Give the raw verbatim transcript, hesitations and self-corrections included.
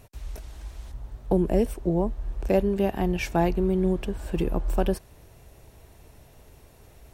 Um elf Uhr werden wir eine Schweigeminute für die Opfer des